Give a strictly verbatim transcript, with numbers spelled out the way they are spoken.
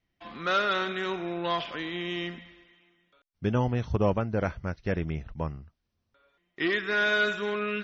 الرحمن الرحیم به نام خداوند رحمتگر مهربان. اذا زلزلت